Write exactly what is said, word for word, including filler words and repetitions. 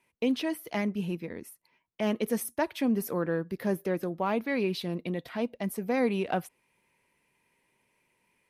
interests, and behaviors. And it's a spectrum disorder because there's a wide variation in the type and severity of